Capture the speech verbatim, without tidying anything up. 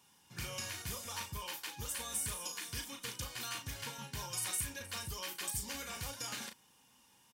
Blood, no backup, no sponsor. Even to talk now, big pump us. I seen the thank God, cause tomorrow another.